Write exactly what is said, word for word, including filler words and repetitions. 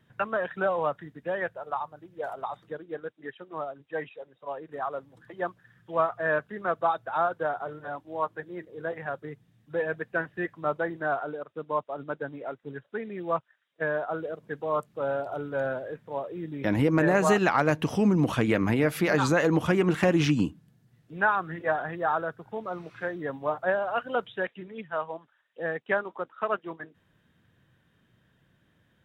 تم إخلاؤها في بداية العملية العسكرية التي يشنها الجيش الإسرائيلي على المخيم، وفيما بعد عاد المواطنين إليها بالتنسيق ما بين الارتباط المدني الفلسطيني والارتباط الإسرائيلي. يعني هي منازل و... على تخوم المخيم، هي في أجزاء المخيم الخارجي. نعم، هي هي على تخوم المخيم، وأغلب ساكنيها هم كانوا قد خرجوا من